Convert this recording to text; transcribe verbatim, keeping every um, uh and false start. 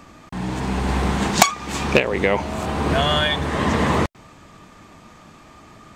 There we go. Nine.